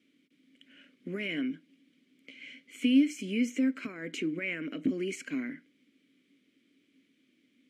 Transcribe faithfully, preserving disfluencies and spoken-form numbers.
Ram. Thieves used their car to ram a police car.